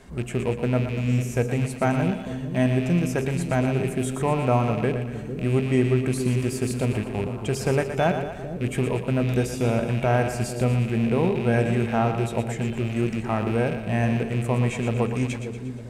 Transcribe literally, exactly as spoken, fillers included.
which will open up the settings panel, and within the settings panel, if you scroll down a bit, you would be able to see the system report. Just select that, which will open up this uh, entire system window where you have this option to view the hardware and information about each